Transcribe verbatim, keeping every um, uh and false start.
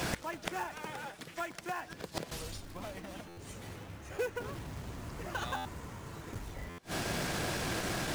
Fight back! Fight back!